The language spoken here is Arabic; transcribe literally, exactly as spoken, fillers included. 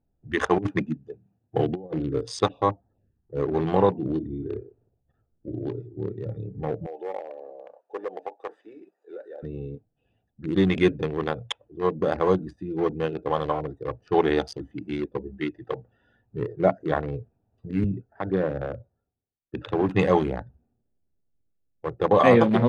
بيخوّفني جدًا، موضوع الصحة آآ والمرض وال و ويعني مو موضوع كل أمّا أفكّر فيه لأ يعني بيقلقني جدًا، باقول ه يقعد بقى هواجس تيجي جوّه دماغي، طَب أنا لو عملت كده، طَب شغلي هيحصل فيه إيه، طَب بيتي، طَب آآ لأ يعني دي حاجة بتخوّفني أوي يعني. وأنت بقى أيوه، ما أعتقد